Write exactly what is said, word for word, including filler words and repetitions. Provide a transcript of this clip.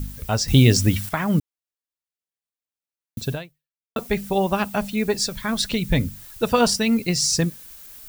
as he is the founder today. But before that, a few bits of housekeeping. The first thing is simple.